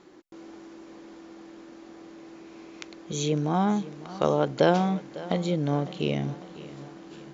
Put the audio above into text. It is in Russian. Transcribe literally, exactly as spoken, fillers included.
зима холода одинокие